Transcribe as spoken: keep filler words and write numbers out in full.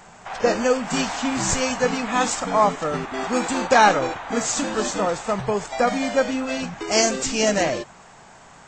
that no D Q C A W has to offer, will do battle with superstars from both W W E and T N A.